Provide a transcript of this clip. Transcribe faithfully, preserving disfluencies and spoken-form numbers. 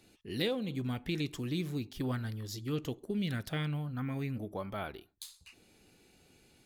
Leo ni Jumapili tulivu ikiwa na nyuzi joto kumi na tano na mawingu kwa mbali.